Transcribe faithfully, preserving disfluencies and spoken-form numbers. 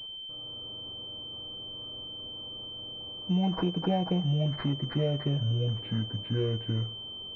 Мультик дядя, мультик дядя, мультик дядя.